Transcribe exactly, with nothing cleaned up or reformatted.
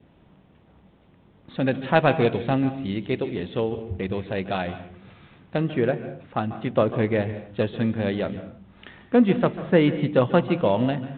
上帝差派佢嘅獨生子基督耶穌嚟到世界，跟住呢，凡接待佢嘅就信佢嘅人。跟住十四節就開始講呢，